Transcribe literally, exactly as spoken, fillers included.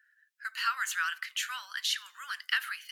Her powers are out of control, and she will ruin everything.